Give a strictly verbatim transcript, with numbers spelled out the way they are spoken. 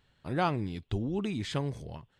让你独立生活，